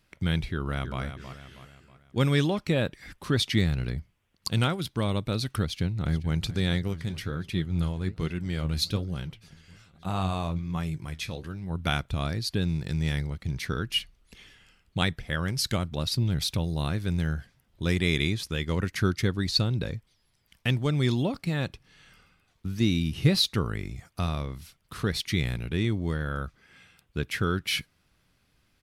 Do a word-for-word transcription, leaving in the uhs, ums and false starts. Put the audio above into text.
Meant here, Rabbi. When we look at Christianity, and I was brought up as a Christian. I went to the Anglican Church, even though they booted me out, I still went. Uh, my my children were baptized in, in the Anglican Church. My parents, God bless them, they're still alive in their late eighties. They go to church every Sunday. And when we look at the history of Christianity, where the church